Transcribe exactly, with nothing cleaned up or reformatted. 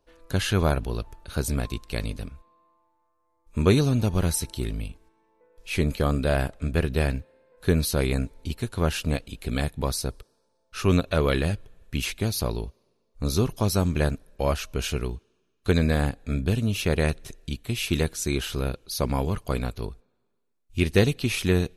кашевар булып хезмәт иткән идем. Быел анда барасы килми, чөнки анда бердән көн саен ике квашня икмәк басып, шуны әвәләп пичкә салу, зур казан белән аш пешерү, көненә берничә рәт ике чиләк сыешлы самавыр кайнату, иртәле-кичле